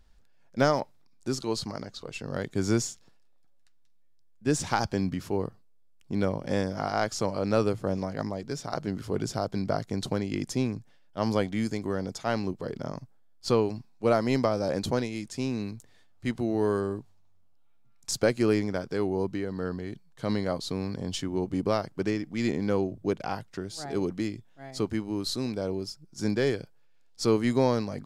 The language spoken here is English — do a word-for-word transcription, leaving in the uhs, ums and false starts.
Now, this goes to my next question, right? Because this this happened before, you know, and I asked another friend, like, I'm like, this happened before. This happened back in twenty eighteen. I was like, do you think we're in a time loop right now? So what I mean by that, in twenty eighteen, people were speculating that there will be a mermaid coming out soon and she will be black. But they, we didn't know what actress right. it would be. Right. So people assumed that it was Zendaya. So if you go on like